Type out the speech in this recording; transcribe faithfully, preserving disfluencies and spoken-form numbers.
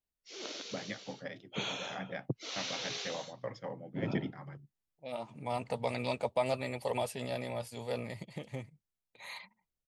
Banyak kok kayak gitu, udah ada tambahan sewa motor, sewa mobilnya jadi aman. Wah, mantap banget, lengkap banget nih informasinya nih Mas Juven nih.